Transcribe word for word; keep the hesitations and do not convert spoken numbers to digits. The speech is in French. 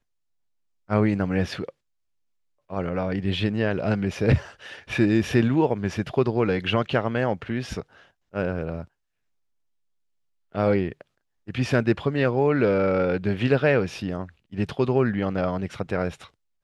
Ah oui, non, mais la sou- oh là là, il est génial. Ah, mais c'est c'est c'est lourd, mais c'est trop drôle avec Jean Carmet en plus. Ah là là. Ah oui. Et puis c'est un des premiers rôles euh, de Villeray aussi, hein. Il est trop drôle lui en, en extraterrestre.